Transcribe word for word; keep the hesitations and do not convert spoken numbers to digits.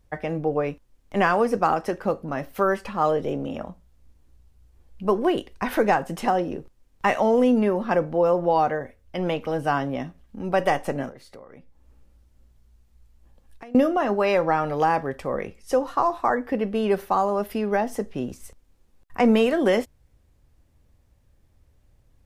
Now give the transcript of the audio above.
American boy, and I was about to cook my first holiday meal. But wait, I forgot to tell you, I only knew how to boil water and make lasagna, but that's another story. I knew my way around a laboratory, so how hard could it be to follow a few recipes? I made a list